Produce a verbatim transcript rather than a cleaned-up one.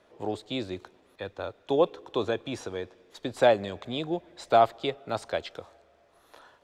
в русский язык. Это тот, кто записывает в специальную книгу ставки на скачках.